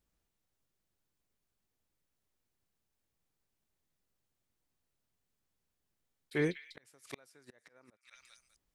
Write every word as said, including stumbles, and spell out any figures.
Sí. Esas clases ya quedan bastante.